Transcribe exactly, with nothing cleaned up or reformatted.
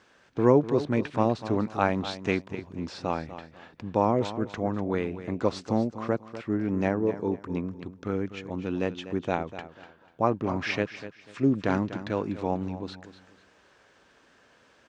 The rope was made fast to an iron staple inside. The bars were torn away, and Gaston crept through the narrow opening to perch on the ledge without, while Blanchette flew down to tell Yvonne he was